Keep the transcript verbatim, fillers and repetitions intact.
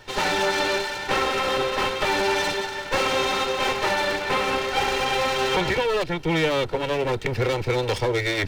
Continúa la tertulia, como no, Martín Ferrán, Fernando Jauregui,